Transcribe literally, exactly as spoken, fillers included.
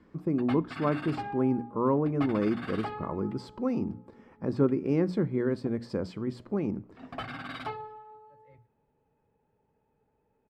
something looks like the spleen early and late, that is probably the spleen. And so the answer here is an accessory spleen.